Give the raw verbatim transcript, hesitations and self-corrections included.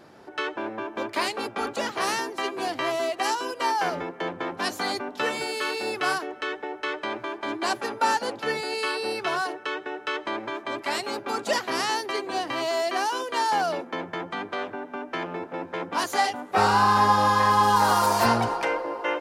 Well, can you put your hands in your head? Oh no, I said dreamer, you're nothing but a dreamer. Well, can you put your hands in your head? Oh no, I said fire.